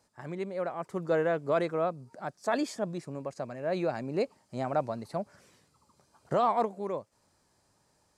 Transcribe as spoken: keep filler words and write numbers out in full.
हामीले पनि एउटा अठोट गरेर गरेको र चालीस र बीस हुनुपर्छ भनेर यो हामीले यहाँबाट भन्दैछौँ। र अर्को कुरो